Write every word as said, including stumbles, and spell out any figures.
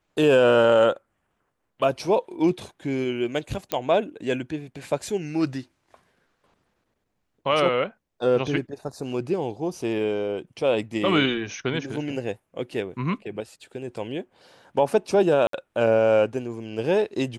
Et euh, bah tu vois, autre que le Minecraft normal, il y a le P V P faction modé. Ouais, Tu vois, ouais, ouais. euh, J'en suis. P V P faction modé, en gros, c'est euh, tu vois avec Non, des, mais je des connais, je nouveaux connais, je connais. minerais. Ok, ouais. Mhm. Ok, bah si tu connais, tant mieux. Bah en fait, tu vois, il y a euh, des nouveaux minerais et du